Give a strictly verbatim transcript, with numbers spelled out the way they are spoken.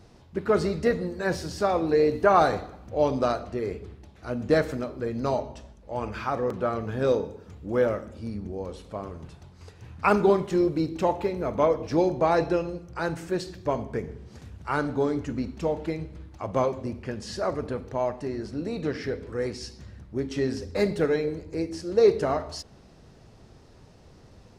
because he didn't necessarily die on that day, and definitely not on Harrowdown Hill where he was found. I'm going to be talking about Joe Biden and fist bumping. I'm going to be talking about the Conservative Party's leadership race, which is entering its later